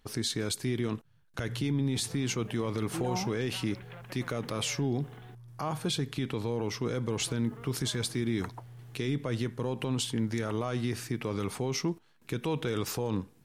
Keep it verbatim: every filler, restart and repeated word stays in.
θυσιαστήριον, κακή μνηστής ότι ο αδελφός σου έχει τι κατά σου, άφες εκεί το δώρο σου έμπροσθεν του θυσιαστηρίου και είπαγε πρώτον στην διαλάγηθη το αδελφό σου και τότε ελθόν